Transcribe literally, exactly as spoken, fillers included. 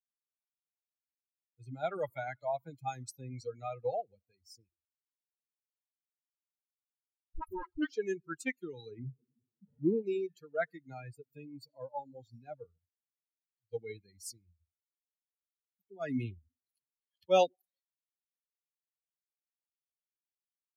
As a matter of fact, oftentimes things are not at all what they seem. For a Christian in particularly, we need to recognize that things are almost never the way they seem. What do I mean? Well,